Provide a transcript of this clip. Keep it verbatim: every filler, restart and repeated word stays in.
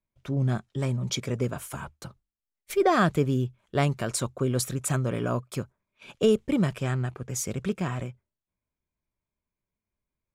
Tuna lei non ci credeva affatto. «Fidatevi», la incalzò quello strizzandole l'occhio, e prima che Anna potesse replicare: